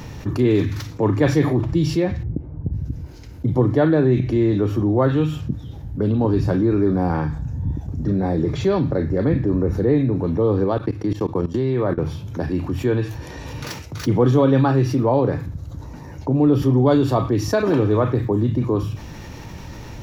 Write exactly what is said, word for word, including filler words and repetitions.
Porque, porque hace justicia y porque habla de que los uruguayos venimos de salir de una, de una elección prácticamente, un referéndum, con todos los debates que eso conlleva, los, las discusiones, y por eso vale más decirlo ahora. Cómo los uruguayos, a pesar de los debates políticos